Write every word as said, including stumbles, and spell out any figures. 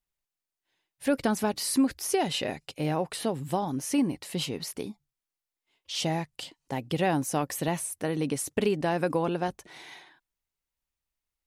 Fruktansvärt smutsiga kök är jag också vansinnigt förtjust i. Kök där grönsaksrester ligger spridda över golvet